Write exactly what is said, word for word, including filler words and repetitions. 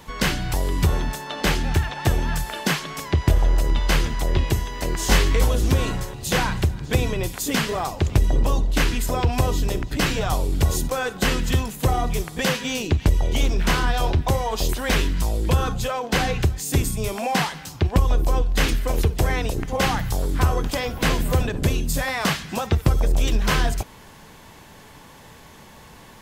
It was me, Jock, Beeman and T-Law, Boot Kicky, slow motion and P O, Spud, Juju, Frog and Big E, getting high on Oral Street, Bub, Joe, Ray, Cece and Mark, rolling four deep from Soprani Park. Howard came through from the beat town, motherfuckers getting high as